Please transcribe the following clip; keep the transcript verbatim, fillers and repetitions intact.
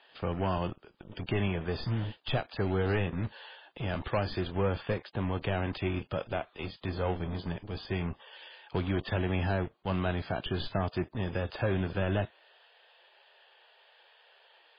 for a while, at the beginning of this mm. chapter we're in, you know, prices were fixed and were guaranteed, but that is dissolving, isn't it? We're seeing, or you were telling me how one manufacturer started, you know, their tone of their letter